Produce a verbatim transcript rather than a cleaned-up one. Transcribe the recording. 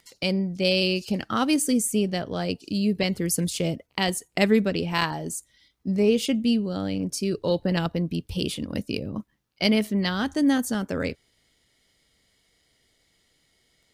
and they can obviously see that like you've been through some shit, as everybody has, they should be willing to open up and be patient with you. And if not, then that's not the right